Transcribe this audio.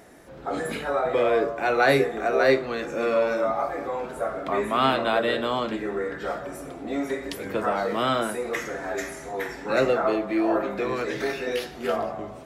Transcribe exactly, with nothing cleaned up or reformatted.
But I like I like when uh, Armand not in on it. Because Armand, that little baby overdoing it.